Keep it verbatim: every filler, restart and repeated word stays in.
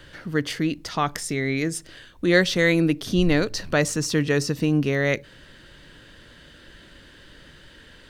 Retreat Talk series. We are sharing the keynote by Sister Josephine Garrick.